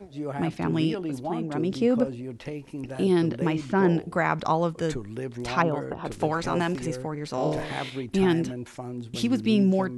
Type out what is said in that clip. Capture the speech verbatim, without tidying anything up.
my family really was playing Rummikub, and my son grabbed all of the tiles that had fours on them because he's four years old, and he was being more